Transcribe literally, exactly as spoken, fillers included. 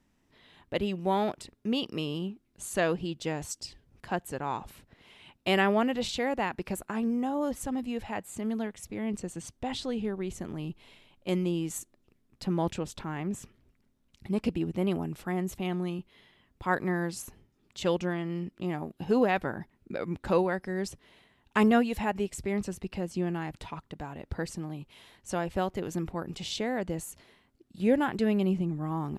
but he won't meet me, so he just cuts it off. And I wanted to share that because I know some of you have had similar experiences, especially here recently in these tumultuous times. And it could be with anyone, friends, family, partners, children, you know, whoever, coworkers. I know you've had the experiences because you and I have talked about it personally. So I felt it was important to share this. You're not doing anything wrong.